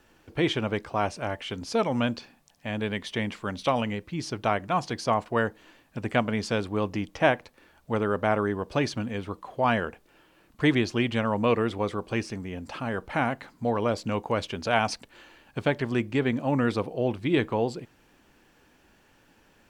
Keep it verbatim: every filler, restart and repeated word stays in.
participation of a class action settlement, and in exchange for installing a piece of diagnostic software that the company says will detect whether a battery replacement is required. Previously, General Motors was replacing the entire pack, more or less no questions asked, effectively giving owners of old vehicles